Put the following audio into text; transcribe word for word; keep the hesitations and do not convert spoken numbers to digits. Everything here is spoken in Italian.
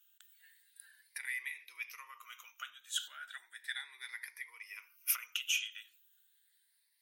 Treme dove trova come compagno di squadra un veterano della categoria, Frankie Chili.